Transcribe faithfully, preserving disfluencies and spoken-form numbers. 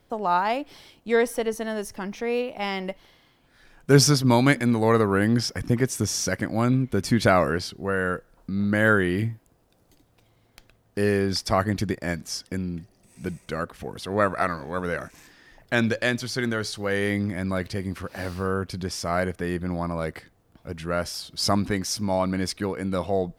a lie. You're a citizen of this country, and there's this moment in The Lord of the Rings, I think it's the second one, The Two Towers, where Mary is talking to the Ents in the Dark Forest or wherever, I don't know, wherever they are. And the Ents are sitting there swaying and like taking forever to decide if they even want to like address something small and minuscule in the whole